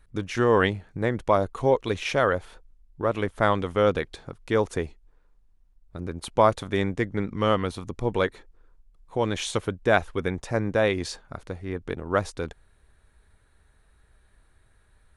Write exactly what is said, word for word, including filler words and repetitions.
The jury, named by a courtly sheriff, readily found a verdict of guilty, and in spite of the indignant murmurs of the public, Cornish suffered death within ten days after he had been arrested.